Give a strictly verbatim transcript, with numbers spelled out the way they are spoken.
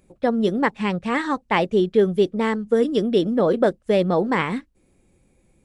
trong những mặt hàng khá hot tại thị trường Việt Nam với những điểm nổi bật về mẫu mã.